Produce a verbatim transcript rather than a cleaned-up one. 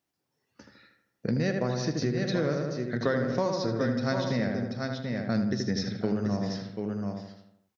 The nearby city of Tura had grown faster than Tanzania, and business had fallen off.